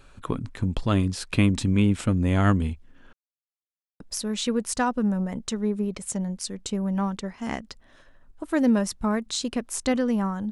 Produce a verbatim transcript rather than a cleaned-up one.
complaints came to me from the army. Or she would stop a moment to reread a sentence or two and nod her head, but for the most part she kept steadily on,